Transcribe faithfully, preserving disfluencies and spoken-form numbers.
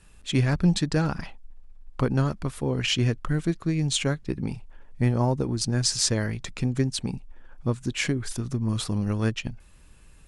She happened to die, but not before she had perfectly instructed me in all that was necessary to convince me of the truth of the Muslim religion.